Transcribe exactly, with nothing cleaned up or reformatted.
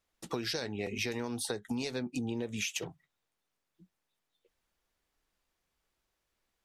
spojrzenie zionące gniewem i nienawiścią.